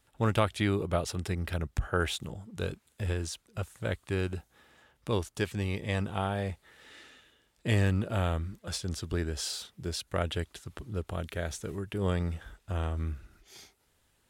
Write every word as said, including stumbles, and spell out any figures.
I want to talk to you about something kind of personal that has affected both Tiffany and I, and um, ostensibly this this project, the, the podcast that we're doing. Um,